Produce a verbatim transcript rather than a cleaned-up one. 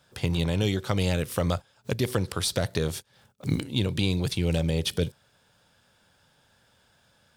opinion. I know you're coming at it from a, a different perspective, you know, being with U N M H, but